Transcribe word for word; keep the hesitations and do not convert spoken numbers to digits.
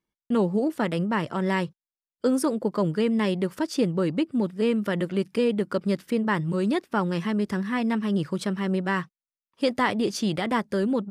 nổ hũ và đánh bài online. Ứng dụng của cổng game này được phát triển bởi Big một Game và được liệt kê được cập nhật phiên bản mới nhất vào ngày hai mươi tháng hai năm hai nghìn không trăm hai mươi ba. Hiện tại địa chỉ đã đạt tới một